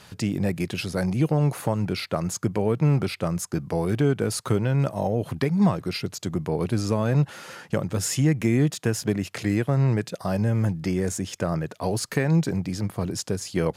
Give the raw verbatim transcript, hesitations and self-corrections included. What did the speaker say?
Die energetische Sanierung von Bestandsgebäuden, Bestandsgebäude, das können auch denkmalgeschützte Gebäude sein. Ja, und was hier gilt, das will ich klären mit einem, der sich damit auskennt. In diesem Fall ist das Jörg